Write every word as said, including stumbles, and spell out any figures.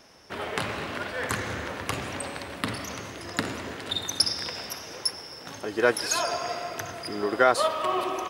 Αργυράκης, Λουργάς.